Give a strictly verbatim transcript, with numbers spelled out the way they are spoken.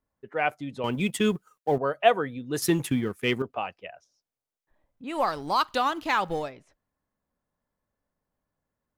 The Draft Dudes on YouTube or wherever you listen to your favorite podcasts. You are Locked On Cowboys,